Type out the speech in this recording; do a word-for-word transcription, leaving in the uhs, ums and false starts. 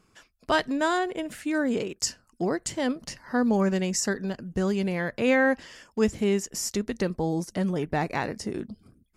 But none infuriate or tempt her more than a certain billionaire heir with his stupid dimples and laid-back attitude.